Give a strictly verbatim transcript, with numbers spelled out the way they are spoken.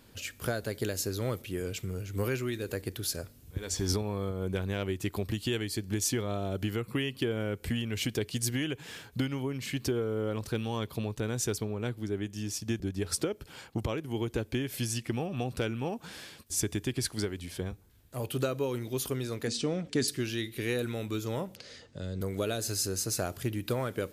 Je suis prêt à attaquer la saison et puis euh, je, me, je me réjouis d'attaquer tout ça. La saison euh, dernière avait été compliquée avec cette blessure à Beaver Creek, euh, puis une chute à Kitzbühel, de nouveau une chute euh, à l'entraînement à Crans-Montana. C'est à ce moment-là que vous avez décidé de dire stop. Vous parlez de vous retaper physiquement, mentalement. Cet été, qu'est-ce que vous avez dû faire ? Alors tout d'abord, une grosse remise en question. Qu'est-ce que j'ai réellement besoin ? euh, Donc voilà, ça, ça, ça, ça a pris du temps. Et puis